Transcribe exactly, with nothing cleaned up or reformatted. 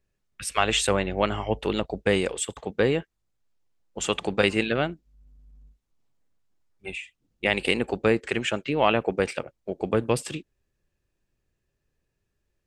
بس معلش ثواني، هو انا هحط قلنا كوبايه قصاد كوبايه قصاد كوبايتين لبن؟ ماشي. يعني كأن كوبايه كريم شانتيه وعليها كوبايه لبن وكوبايه باستري.